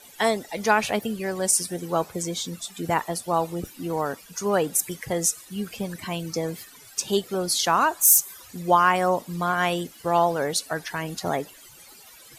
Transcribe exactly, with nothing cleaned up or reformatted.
And Josh, I think your list is really well positioned to do that as well with your droids, because you can kind of take those shots while my brawlers are trying to like